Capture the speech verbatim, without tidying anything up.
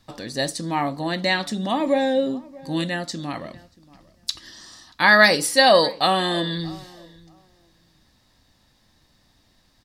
authors. That's tomorrow. Going down tomorrow. Going down tomorrow. All right. So, um,